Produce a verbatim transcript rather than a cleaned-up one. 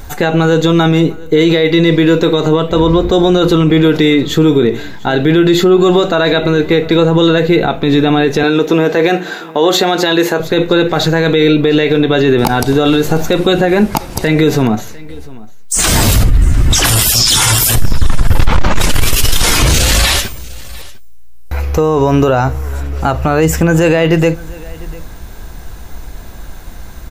আজকে আপনাদের জন্য আমি এই গাড়িটি নিয়ে ভিডিওতে কথাবার্তা বলবো। তো বন্ধুরা চলুন ভিডিওটি শুরু করি। আর ভিডিওটি শুরু করব তার আগে আপনাদেরকে একটি কথা বলে রাখি, আপনি যদি আমার এই চ্যানেল নতুন হয়ে থাকেন অবশ্যই আমার চ্যানেলটি সাবস্ক্রাইব করে পাশে থাকা বেল বেল আইকনটি বাজিয়ে দেবেন। আর যদি অলরেডি সাবস্ক্রাইব করে থাকেন thank you so much. Thank you so much. তো বন্ধুরা আপনারা স্ক্রিনে যে গাড়িটি দেখ